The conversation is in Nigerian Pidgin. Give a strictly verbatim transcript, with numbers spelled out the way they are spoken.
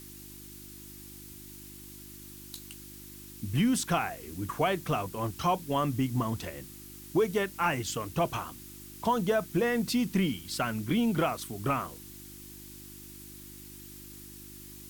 Blue sky with white cloud on top one big mountain. We get ice on top am. Con get plenty trees and green grass for ground.